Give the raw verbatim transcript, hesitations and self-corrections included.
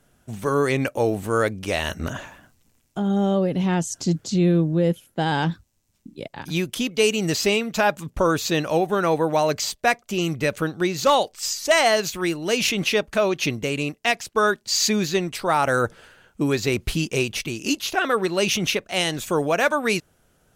Over and over again. Oh, it has to do with, uh, yeah. You keep dating the same type of person over and over while expecting different results, says relationship coach and dating expert Susan Trotter, who is a P H D. Each time a relationship ends for whatever reason,